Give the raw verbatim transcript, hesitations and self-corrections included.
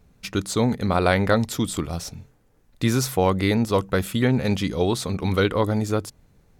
Unterstützung im Alleingang zuzulassen. Dieses Vorgehen sorgt bei vielen N G Os und Umweltorganisationen